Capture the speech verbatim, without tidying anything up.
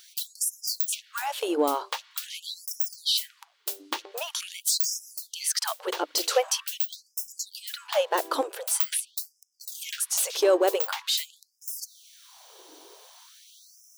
Wherever you are. Meetly desktop with up to twenty people. And playback conferences. Thanks to secure web encryption.